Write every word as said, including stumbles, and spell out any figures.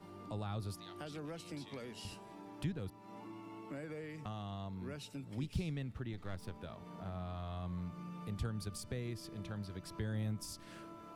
allows us the opportunity as a resting place. Do those. May they um, rest in peace. We came in pretty aggressive, though, um, in terms of space, in terms of experience.